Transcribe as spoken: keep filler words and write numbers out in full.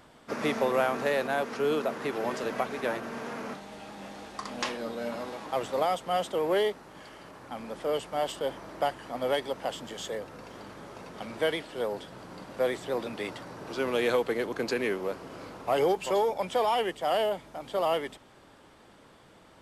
The people around here now prove that people wanted it back again. I was the last master away. I'm the first master back on a regular passenger sail. I'm very thrilled, very thrilled indeed. Presumably you're hoping it will continue? Uh, I hope so, until I retire, until I retire.